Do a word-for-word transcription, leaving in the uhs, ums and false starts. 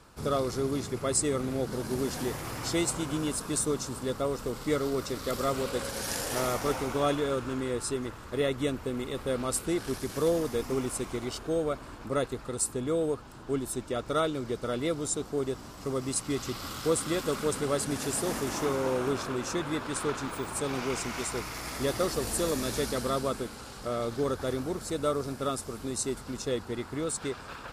Вчера уже вышли по Северному округу, вышли шесть единиц песочниц для того, чтобы в первую очередь обработать э, противогололедными всеми реагентами. Это мосты, путепроводы, это улица Терешкова, братьев Коростылевых, улица Театральных, где троллейбусы ходят, чтобы обеспечить. После этого, после восьми часов еще вышло еще две песочницы, в целом восемь часов, для того, чтобы в целом начать обрабатывать э, город Оренбург, все дорожно-транспортные сети, включая перекрестки.